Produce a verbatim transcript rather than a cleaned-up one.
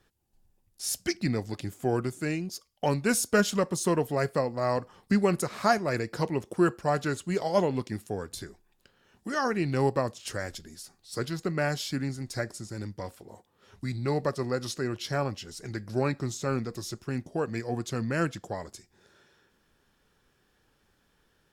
Speaking of looking forward to things, on this special episode of Life Out Loud, we wanted to highlight a couple of queer projects we all are looking forward to. We already know about tragedies, such as the mass shootings in Texas and in Buffalo. We know about the legislative challenges and the growing concern that the Supreme Court may overturn marriage equality.